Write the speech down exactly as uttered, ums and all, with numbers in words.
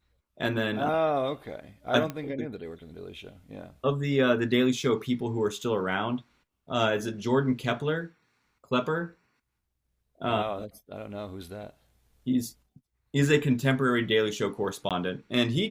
And then Oh, okay. I I don't think I knew that they worked on the Daily Show. Yeah. of the uh, the Daily Show people who are still around, uh, is it Jordan Kepler, Klepper? Uh, Oh, that's I don't know who's that. he's he's a contemporary Daily Show correspondent, and he